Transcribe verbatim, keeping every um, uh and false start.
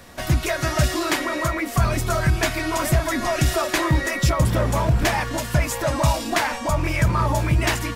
Together like glue, and when we finally started making noise, everybody felt through. They chose their own path, will face their own wrath, while me and my homie Nasty